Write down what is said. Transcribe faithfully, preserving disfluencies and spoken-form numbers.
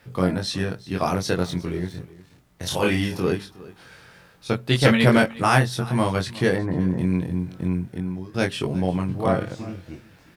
går ind og siger, I rettesætter sin kollega til. Jeg tror lige, du ved ikke. Så det kan så man ikke kan man, nej, så kan man jo risikere en, en, en, en, en modreaktion, hvor man går...